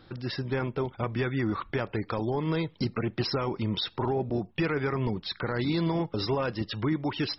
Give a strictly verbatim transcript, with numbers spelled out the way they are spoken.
дысідэнтаў, аб'явіў іх пятай калоннай і прыпісаў ім спробу перавярнуць краіну, зладзіць выбухі,